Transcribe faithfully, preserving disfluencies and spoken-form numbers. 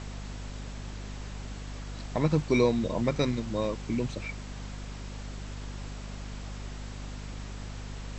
عامة كلهم عامة هم كلهم صح.